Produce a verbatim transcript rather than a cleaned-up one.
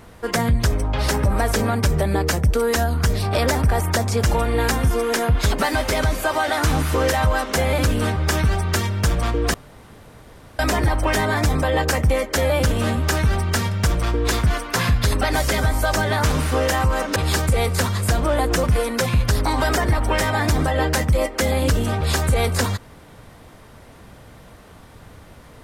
Mazinondita na katuyo ela kastati kona zuro banote bansobola mfula wape bana kula banyambala katete banote bansobola mfula wape teto sabula tugende mbamba kula banyambala katete teto